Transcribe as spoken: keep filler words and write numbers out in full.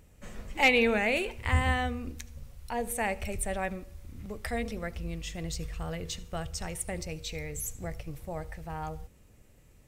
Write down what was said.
Anyway, um, as uh, Kate said, I'm currently working in Trinity College, but I spent eight years working for Caval.